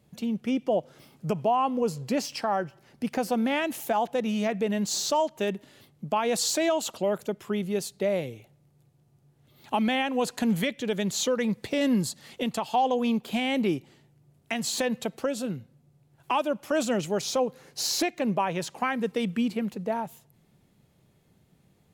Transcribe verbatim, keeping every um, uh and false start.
people. The bomb was discharged because a man felt that he had been insulted by a sales clerk the previous day. A man was convicted of inserting pins into Halloween candy and sent to prison. Other prisoners were so sickened by his crime that they beat him to death.